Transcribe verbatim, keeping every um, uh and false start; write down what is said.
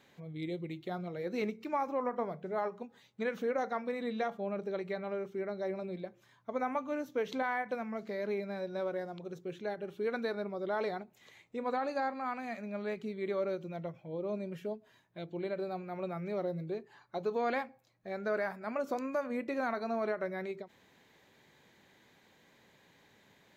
Video പിടിക്കാമെന്നുള്ളത്. അത് എനിക്ക് മാത്രമല്ല കേട്ടോ, മറ്റൊരാൾക്കും ഇങ്ങനെ ഒരു ഫ്രീഡം ആ കമ്പനിയിലില്ല, ഫോൺ എടുത്ത് കളിക്കാനുള്ള ഒരു ഫ്രീഡം കാര്യങ്ങളൊന്നും ഇല്ല. അപ്പോൾ നമുക്കൊരു സ്പെഷ്യലായിട്ട് നമ്മൾ കെയർ ചെയ്യുന്ന എന്താ പറയുക, നമുക്കൊരു സ്പെഷ്യലായിട്ടൊരു ഫ്രീഡം തരുന്ന ഒരു മുതലാളിയാണ്. ഈ മുതലാളി കാരണമാണ് നിങ്ങളിലേക്ക് ഈ വീഡിയോ ഓരോ എത്തുന്നത് കേട്ടോ. ഓരോ നിമിഷവും പുള്ളിയുടെ അടുത്ത് നമ്മൾ നന്ദി പറയുന്നുണ്ട്. അതുപോലെ എന്താ പറയുക, നമ്മൾ സ്വന്തം വീട്ടിൽ നടക്കുന്ന പോലെ കേട്ടോ ഞാൻ ഈ